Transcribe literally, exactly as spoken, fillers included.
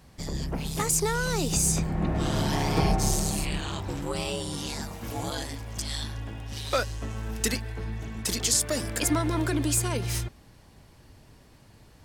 That's nice. It's way wood. But did it? Did it just speak? Is my mum going to be safe?